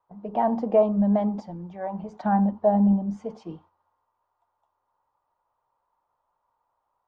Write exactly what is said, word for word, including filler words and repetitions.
and began to gain momentum during his time at Birmingham City.